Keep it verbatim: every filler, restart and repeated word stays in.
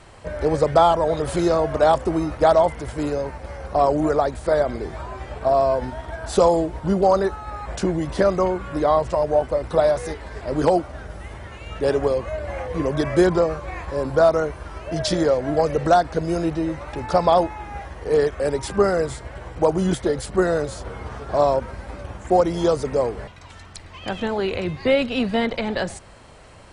It was a battle on the field, but after we got off the field, uh, we were like family. Um, so we wanted to rekindle the Armstrong Walker Classic, and we hope that it will, you know, get bigger and better each year. We want the black community to come out and, and experience what we used to experience uh, forty years ago. Definitely a big event and a